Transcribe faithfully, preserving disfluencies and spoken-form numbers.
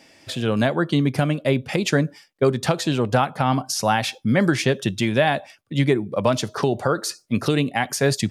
Digital Network and becoming a patron, go to tuxdigital.com slash membership to do that. But you get a bunch of cool perks, including access to